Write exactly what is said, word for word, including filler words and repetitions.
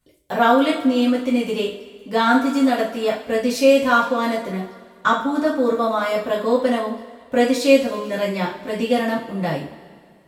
Rowlatt നിയമത്തിനെതിരെ ഗാന്ധിജി നടത്തിയ പ്രതിഷേധാഹ്വാനത്തിന് അഭൂതപൂർവമായ പ്രകോപനവും പ്രതിഷേധവും നിറഞ്ഞ പ്രതികരണം ഉണ്ടായി.